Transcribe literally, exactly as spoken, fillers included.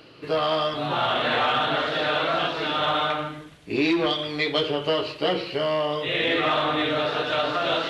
एवं निवसतस्तस्य